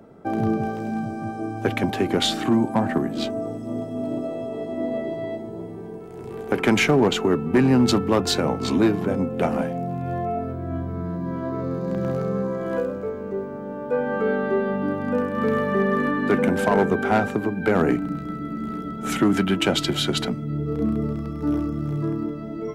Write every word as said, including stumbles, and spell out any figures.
that can take us through arteries, that can show us where billions of blood cells live and die. That can follow the path of a berry through the digestive system.